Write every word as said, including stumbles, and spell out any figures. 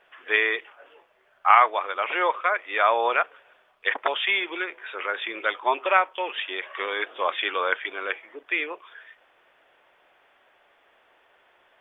de Aguas de La Rioja, y ahora es posible que se rescinda el contrato, si es que esto así lo define el Ejecutivo,